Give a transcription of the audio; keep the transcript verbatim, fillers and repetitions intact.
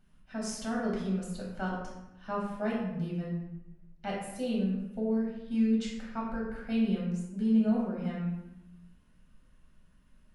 How startled he must have felt, how frightened even, at seeing four huge copper craniums leaning over him.